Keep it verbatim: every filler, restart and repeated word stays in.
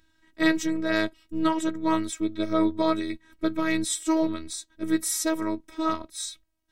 entering there not at once with the whole body, but by instalments of its several parts.